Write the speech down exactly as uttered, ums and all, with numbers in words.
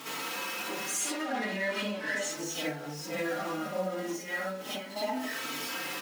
Still under your many Christmas carols, there are always now can't